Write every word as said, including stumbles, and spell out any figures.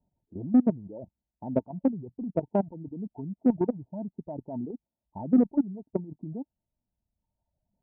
என்ன நீங்க அந்த கம்பெனி எப்படி பெர்ஃபார்ம் பண்ணுதுன்னு கொஞ்சம் கூட விசாரிச்சு பார்க்காமலே அதுல போய் இன்வெஸ்ட் பண்ணிருக்கீங்க.